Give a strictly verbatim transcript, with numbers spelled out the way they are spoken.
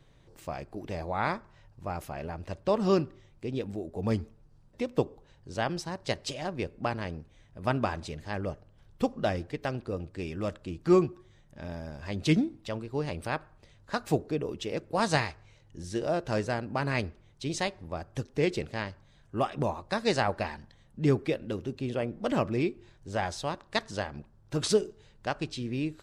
phải cụ thể hóa và phải làm thật tốt hơn cái nhiệm vụ của mình. Tiếp tục giám sát chặt chẽ việc ban hành văn bản triển khai luật, thúc đẩy cái tăng cường kỷ luật kỷ cương à, hành chính trong cái khối hành pháp, khắc phục cái độ trễ quá dài giữa thời gian ban hành chính sách và thực tế triển khai, loại bỏ các cái rào cản, điều kiện đầu tư kinh doanh bất hợp lý, rà soát cắt giảm thực sự các cái chi phí